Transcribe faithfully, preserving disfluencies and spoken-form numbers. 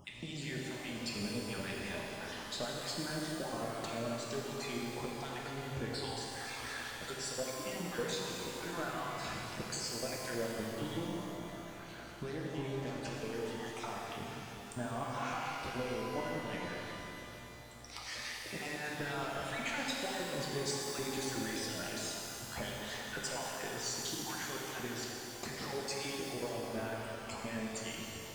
easier for me to manipulate him. So I recognize quad, Tiles thirty-two, quick find a million pixels. I could select the input, flip it around, click select a rubber blue, layer blue, then to layer blue copy. Now I'll hop to layer one layer. And uh, a free transform is basically just a resize. Okay, that's all it is. The keyboard shortcut is Control T or Alt that, Command T.